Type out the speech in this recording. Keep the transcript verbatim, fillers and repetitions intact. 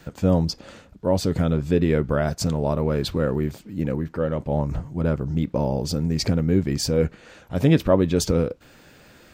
films. We're also kind of video brats in a lot of ways, where we've, you know, we've grown up on whatever, Meatballs and these kind of movies. So I think it's probably just a,